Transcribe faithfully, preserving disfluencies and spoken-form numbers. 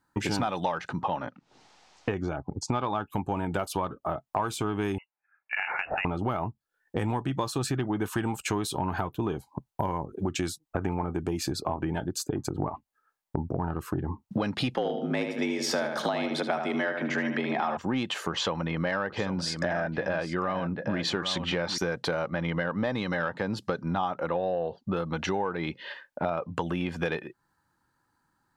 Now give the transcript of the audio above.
Okay. It's not a large component. Exactly. It's not a large component. That's what uh, our survey found as well. And more people associated with the freedom of choice on how to live, uh, which is, I think, one of the bases of the United States as well. We're born out of freedom. When people make these uh, claims about the American dream being out of reach for so many Americans, so many Americans and uh, your own and, research uh, your own suggests that uh, many Amer- many Americans, but not at all the majority, uh, believe that it